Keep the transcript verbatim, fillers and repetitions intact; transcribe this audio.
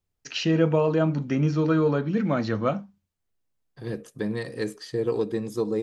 Eskişehir'e bağlayan bu deniz olayı olabilir mi acaba? Evet, beni Eskişehir'e o deniz olayı